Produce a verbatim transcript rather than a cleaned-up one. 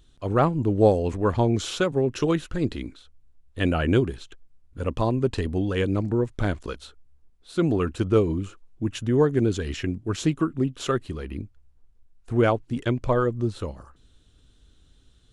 Around the walls were hung several choice paintings, and I noticed that upon the table lay a number of pamphlets, similar to those which the organization were secretly circulating throughout the Empire of the Tsar.